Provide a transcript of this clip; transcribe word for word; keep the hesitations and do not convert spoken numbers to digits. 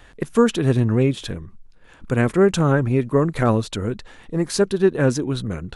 At first it had enraged him, but after a time he had grown callous to it and accepted it as it was meant.